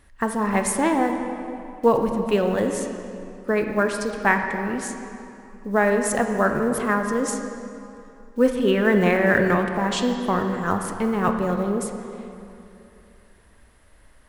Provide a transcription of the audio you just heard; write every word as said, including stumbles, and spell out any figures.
As I have said, what with villas, great worsted factories, rows of workmen's houses, with here and there an old-fashioned farmhouse and outbuildings,